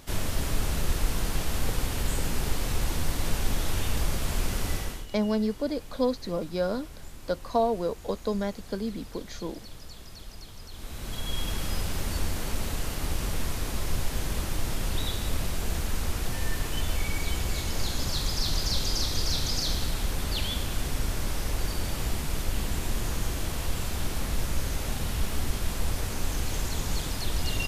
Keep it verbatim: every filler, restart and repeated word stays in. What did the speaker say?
And when you put it close to your ear, the call will automatically be put through.